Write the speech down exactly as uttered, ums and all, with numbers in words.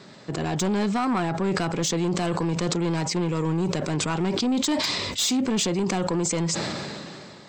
de la Geneva, mai apoi ca președinte al Comitetului Națiunilor Unite pentru Arme Chimice și președinte al Comisiei